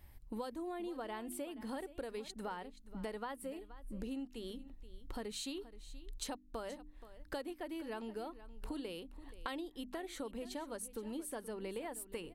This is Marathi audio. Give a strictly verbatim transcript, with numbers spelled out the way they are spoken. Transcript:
वधू आणि वरांचे घर प्रवेशद्वार, दरवाजे, भिंती, फरशी, छप्पर, कधीकधी रंग, फुले आणि इतर शोभेच्या वस्तूंनी सजवलेले असते.